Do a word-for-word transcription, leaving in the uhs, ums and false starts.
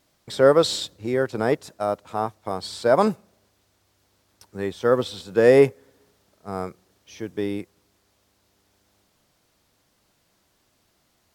service here tonight at half past seven. The services today um, should be